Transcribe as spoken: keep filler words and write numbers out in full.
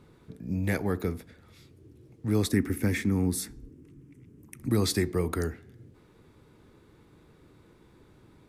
network of real estate professionals, real estate broker,